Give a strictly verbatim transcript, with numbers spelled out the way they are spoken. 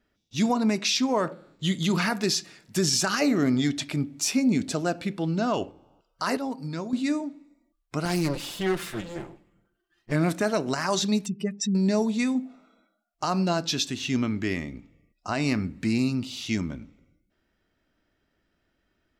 You want to make sure you, you have this desire in you to continue to let people know, I don't know you, but I am here for you. And if that allows me to get to know you, I'm not just a human being. I am being human.